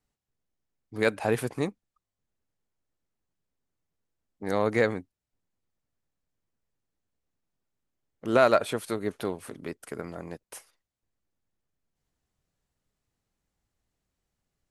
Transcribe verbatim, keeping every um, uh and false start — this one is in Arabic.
بجد حريف اتنين؟ هو جامد. لا لا، شفته جبته في البيت كده من على النت.